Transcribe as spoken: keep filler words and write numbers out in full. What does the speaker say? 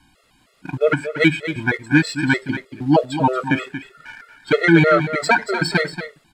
modifications of existing to make it much more efficient. So here we are, exactly the same